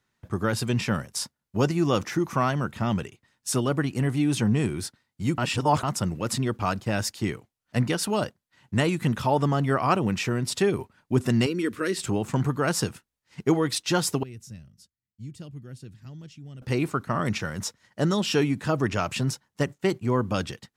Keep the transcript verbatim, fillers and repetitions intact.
Progressive Insurance. Whether you love true crime or comedy, celebrity interviews or news, you got thoughts on what's in your podcast queue. And guess what? Now you can call them on your auto insurance too with the Name Your Price tool from Progressive. It works just the way it sounds. You tell Progressive how much you want to pay for car insurance, and they'll show you coverage options that fit your budget.